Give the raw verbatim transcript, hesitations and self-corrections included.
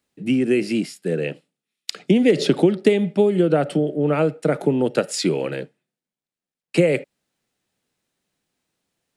di resistere. Invece col tempo gli ho dato un'altra connotazione, che è